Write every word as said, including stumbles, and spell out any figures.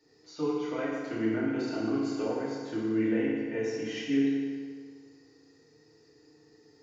So tried to remember some good stories to relate as he sheared.